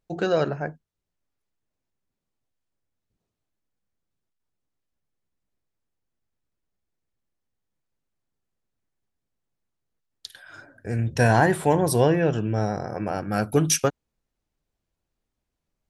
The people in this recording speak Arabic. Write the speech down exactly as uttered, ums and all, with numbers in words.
وكده ولا حاجة؟ انت عارف، وانا صغير ما ما, ما كنتش